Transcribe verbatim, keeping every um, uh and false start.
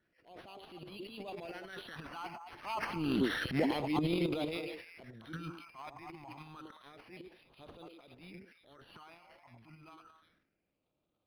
औसाफ सिद्दीकी व मौलाना शहजाद कासिम मुआविनीन रहे। अब्दुल कादिर मोहम्मद आसिफ हसन अदीब और शायर अब्दुल्ला